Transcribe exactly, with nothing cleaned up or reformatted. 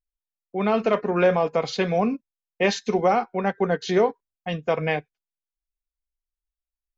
Un altre problema al Tercer Món és trobar una connexió a Internet.